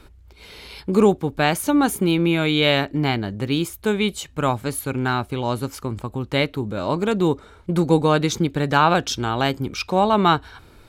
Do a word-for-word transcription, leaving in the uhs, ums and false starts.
Grupu pesama snimio je Nenad Ristović, profesor na Filozofskom fakultetu u Beogradu, dugogodišnji predavač na letnjim školama,